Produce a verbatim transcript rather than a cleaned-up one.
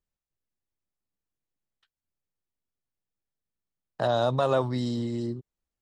อ่ามาลาวี